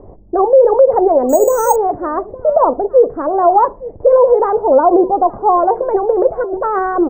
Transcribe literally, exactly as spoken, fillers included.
น้องมีน้องมีทำอย่างนั้นไม่ได้ไงคะที่บอกตั้งกี่ครั้งแล้วว่าที่โรงพยาบาลของเรามีโปรโตคอลแล้วทำไมน้องมีไม่ทำตาม